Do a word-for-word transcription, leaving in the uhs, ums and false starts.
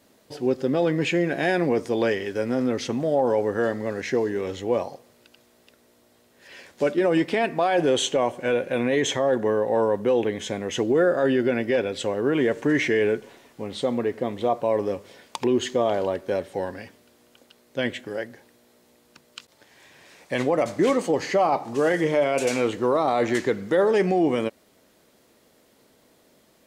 with the milling machine and with the lathe, and then there's some more over here I'm going to show you as well. But you know, you can't buy this stuff at, at an Ace Hardware or a building center, so where are you going to get it? So I really appreciate it when somebody comes up out of the blue sky like that for me. Thanks, Greg. And what a beautiful shop Greg had in his garage. You could barely move in there.